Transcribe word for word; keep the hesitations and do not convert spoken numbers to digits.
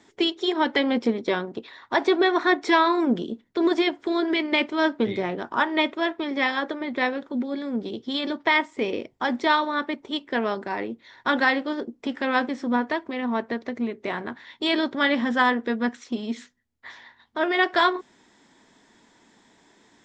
नज़दीकी होटल में चली जाऊँगी और जब मैं वहाँ जाऊँगी तो मुझे फ़ोन में नेटवर्क मिल जी। जाएगा और नेटवर्क मिल जाएगा तो मैं ड्राइवर को बोलूँगी कि ये लो पैसे और जाओ वहाँ पे ठीक करवाओ गाड़ी और गाड़ी को ठीक करवा के सुबह तक मेरे होटल तक लेते आना। ये लो तुम्हारे हज़ार रुपए बख्शीश और मेरा काम